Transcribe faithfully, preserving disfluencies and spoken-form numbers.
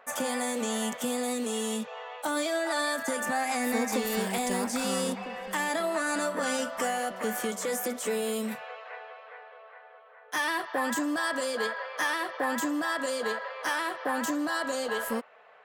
It's killing me, killing me. All your love takes my energy, energy. I don't wanna wake up if you're just a dream. I want you, my baby. I want you, my baby. I want you, my baby.